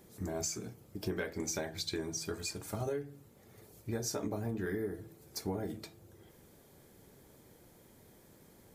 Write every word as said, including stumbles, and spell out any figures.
Mass, uh, we came back in the sacristy and the server said, "Father, you got something behind your ear. It's white."